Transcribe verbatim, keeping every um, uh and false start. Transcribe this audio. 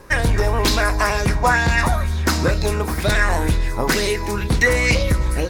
And then with my eyes wide, making the fire away through the day.